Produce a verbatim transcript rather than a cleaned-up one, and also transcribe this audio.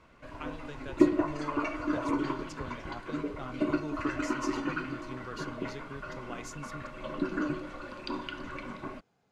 I don't think that's more, that's really what's going to happen. Um, Google, for instance, is working with Universal Music Group to license some